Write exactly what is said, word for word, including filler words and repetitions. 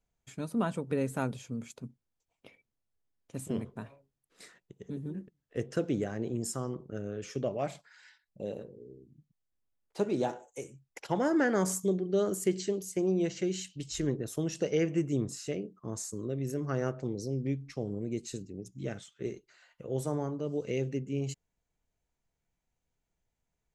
düşünüyorsun? Ben çok bireysel düşünmüştüm. Hı. Kesinlikle. Hı hı. E tabii yani insan e, şu da var. E, tabii ya e, tamamen aslında burada seçim senin yaşayış biçiminde. Sonuçta ev dediğimiz şey aslında bizim hayatımızın büyük çoğunluğunu geçirdiğimiz bir yer. E, e, o zaman da bu ev dediğin